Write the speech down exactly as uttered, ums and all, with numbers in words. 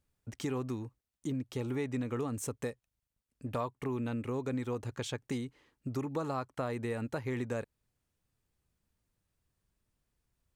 ಬದ್ಕಿರೋದು ಇನ್ ಕೆಲ್ವೇ ದಿನಗಳು ಅನ್ಸತ್ತೆ. ಡಾಕ್ಟ್ರು ನನ್ ರೋಗನಿರೋಧಕ ಶಕ್ತಿ ದುರ್ಬಲ ಆಗ್ತಾ ಇದೆ ಅಂತ ಹೇಳಿದಾರೆ.